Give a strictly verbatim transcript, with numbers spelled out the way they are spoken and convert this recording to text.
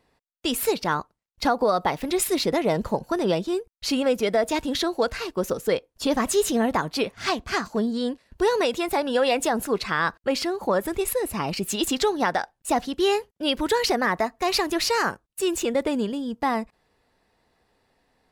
第四招，超过 百分之四十 的人恐婚的原因是因为觉得家庭生活太过琐碎，缺乏激情而导致害怕婚姻。不要每天柴米油盐酱醋茶，为生活增添色彩是极其重要的。小皮鞭，女仆装神马的，该上就上，尽情的对你另一半